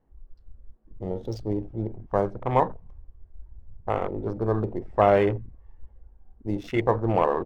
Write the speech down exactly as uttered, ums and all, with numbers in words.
Uh, just wait for the liquify to come up. I'm just gonna liquify the shape of the model